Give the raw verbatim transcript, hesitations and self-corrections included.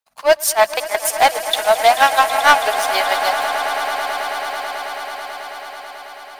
Kurzzeitig als Editor mehrerer Fernsehserien.